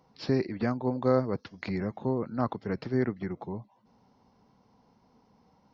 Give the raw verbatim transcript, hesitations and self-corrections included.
tse ibyangombwa batubwira ko nta koperative y'urubyiruko